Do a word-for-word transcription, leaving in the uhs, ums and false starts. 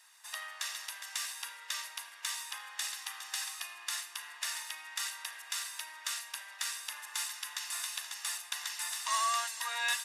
Onward